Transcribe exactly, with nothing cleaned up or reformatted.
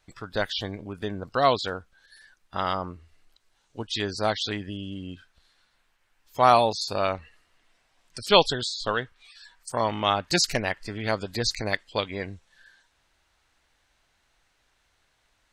protection within the browser, um, which is actually the files, uh, the filters, sorry, from uh, Disconnect. If you have the Disconnect plugin,